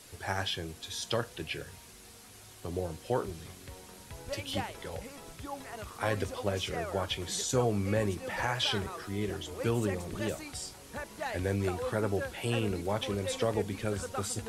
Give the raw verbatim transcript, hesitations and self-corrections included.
and passion to start the journey, but more importantly, to keep it going. I had the pleasure of watching so many passionate creators building on E O S, and then the incredible pain of watching them struggle because the